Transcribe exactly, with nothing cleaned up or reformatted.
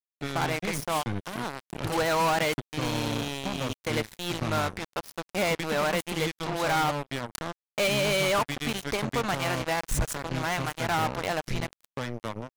fare, che so, due ore di telefilm piuttosto che due ore di lettura, e occupi il tempo in maniera diversa, secondo me, in maniera poi alla fine